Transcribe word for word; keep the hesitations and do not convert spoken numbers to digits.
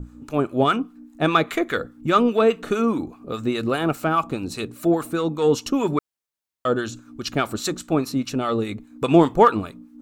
point one. And my kicker, Younghoe Koo of the Atlanta Falcons, hit four field goals, two of which were starters, which count for six points each in our league. But more importantly,